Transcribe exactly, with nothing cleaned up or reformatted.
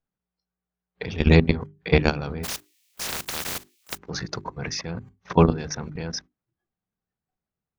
El Helenio era a la vez depósito comercial, foro de asambleas